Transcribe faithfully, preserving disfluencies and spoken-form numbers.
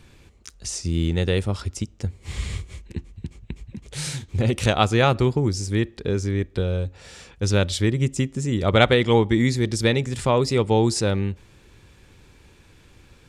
Es sind nicht einfache Zeiten. Nein, also ja, durchaus. Es, wird, es, wird, äh, es werden schwierige Zeiten sein. Aber eben, ich glaube, bei uns wird es weniger der Fall sein, obwohl es... Ähm,